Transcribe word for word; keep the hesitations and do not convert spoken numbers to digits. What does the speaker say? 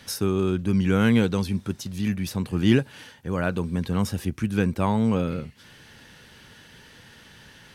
ce deux mille un, dans une petite ville du centre-ville. Et voilà, donc maintenant, ça fait plus de vingt ans. Euh,